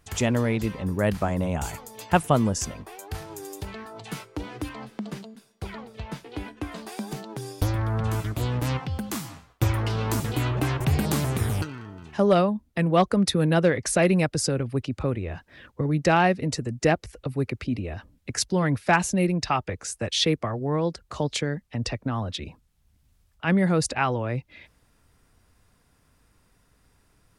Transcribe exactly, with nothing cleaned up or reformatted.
generated and read by an A I. Have fun listening. Hello, and welcome to another exciting episode of Wikipedia, where we dive into the depth of Wikipedia, exploring fascinating topics that shape our world, culture, and technology. I'm your host, Alloy.